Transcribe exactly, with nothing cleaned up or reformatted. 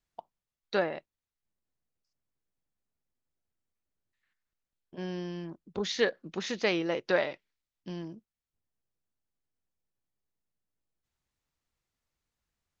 对，嗯，不是不是这一类，对，嗯。